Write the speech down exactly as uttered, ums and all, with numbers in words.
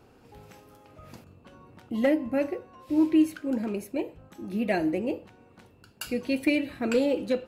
लगभग two teaspoon हम इसमें घी डाल देंगे, क्योंकि फिर हमें जब